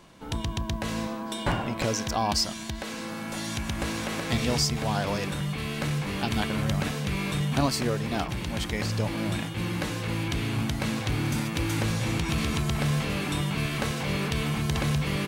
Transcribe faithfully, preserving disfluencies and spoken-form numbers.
because it's awesome. And you'll see why later. I'm not going to ruin it. Unless you already know, in which case don't ruin it.